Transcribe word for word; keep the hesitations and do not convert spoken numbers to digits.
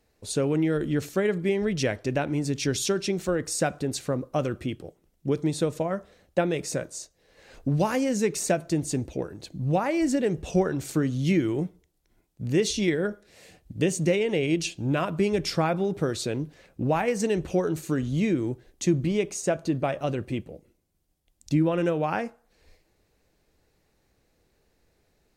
So when you're you're afraid of being rejected, that means that you're searching for acceptance from other people. With me so far? That makes sense. Why is acceptance important? Why is it important for you this year, this day and age, not being a tribal person? Why is it important for you to be accepted by other people? Do you want to know why?